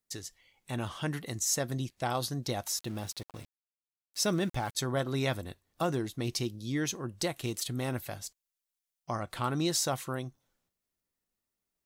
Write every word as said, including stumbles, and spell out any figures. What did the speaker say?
and one hundred seventy thousand deaths domestically. Some impacts are readily evident. Others may take years or decades to manifest. Our economy is suffering.